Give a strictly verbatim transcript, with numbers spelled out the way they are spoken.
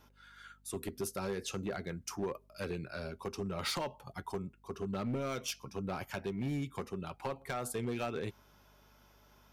So gibt es da jetzt schon die Agentur, äh, den äh, Kotunda Shop, Kotunda Merch, Kotunda Akademie, Kotunda Podcast, den wir gerade